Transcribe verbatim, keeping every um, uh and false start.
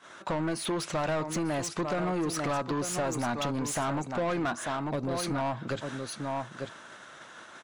kome su stvaraoci nesputano i u skladu sa značenjem samog pojma, odnosno